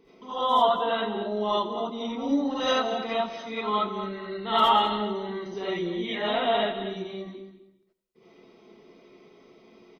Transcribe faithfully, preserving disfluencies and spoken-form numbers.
قاتلوا وقتلوا لأكفرن عنهم سيئاتهم